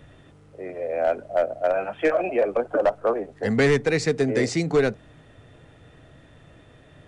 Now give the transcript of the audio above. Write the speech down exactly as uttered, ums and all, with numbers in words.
eh, a, a, a la nación y al resto de las provincias. En vez de tres setenta y cinco eh, era